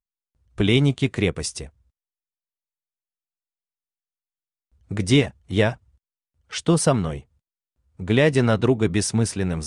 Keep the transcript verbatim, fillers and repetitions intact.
Пленники крепости. Где я? Что со мной? Глядя на друга бессмысленным